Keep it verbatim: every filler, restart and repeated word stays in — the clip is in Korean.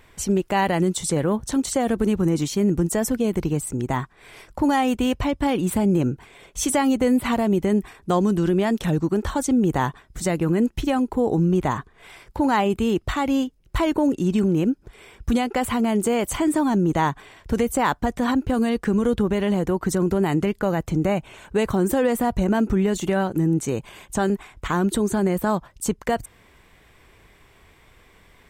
십니까? 라는 주제로 청취자 여러분이 보내주신 문자 소개해드리겠습니다. 콩 아이디 팔팔이사 님, 시장이든 사람이든 너무 누르면 결국은 터집니다. 부작용은 필연코 옵니다. 콩 아이디 팔공이육 님, 분양가 상한제 찬성합니다. 도대체 아파트 한 평을 금으로 도배를 해도 그 정도는 안 될 것 같은데 왜 건설회사 배만 불려주려는지 전 다음 총선에서 집값